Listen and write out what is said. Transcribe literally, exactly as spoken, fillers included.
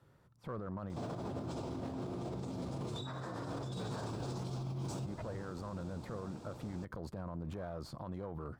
throw their money. You play Arizona and then throw a few nickels down on the Jazz on the over.